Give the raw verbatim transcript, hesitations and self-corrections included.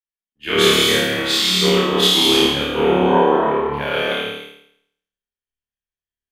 Joseph Campus, Social Schooling at Lowell Harvard Open Academy.